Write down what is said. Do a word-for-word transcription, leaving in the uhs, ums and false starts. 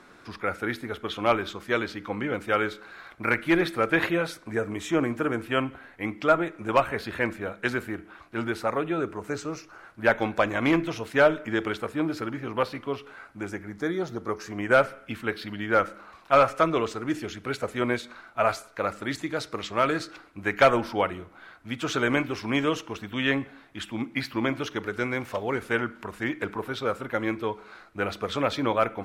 sus características personales, sociales y convivenciales, requiere estrategias de admisión e intervención en clave de baja exigencia, es decir, el desarrollo de procesos de acompañamiento social y de prestación de servicios básicos desde criterios de proximidad y flexibilidad, adaptando los servicios y prestaciones a las características personales de cada usuario. Dichos elementos unidos constituyen instrumentos que pretenden favorecer el proceso de acercamiento de las personas sin hogar con